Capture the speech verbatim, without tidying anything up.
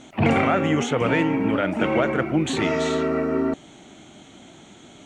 Ràdio Sabadell noranta-quatre punt sis.